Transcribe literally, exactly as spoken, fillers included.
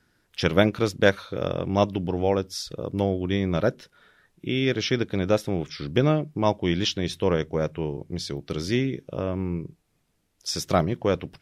Червен кръст, бях млад доброволец много години наред и реших да кандидатствам в чужбина. Малко и лична история, която ми се отрази. Сестра ми, която